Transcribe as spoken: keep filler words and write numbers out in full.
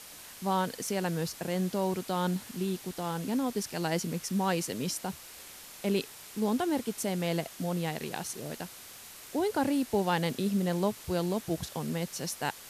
vaan siellä myös rentoudutaan, liikutaan ja nautiskellaan esimerkiksi maisemista. Eli luonto merkitsee meille monia eri asioita. Kuinka riippuvainen ihminen loppujen lopuksi on metsästä,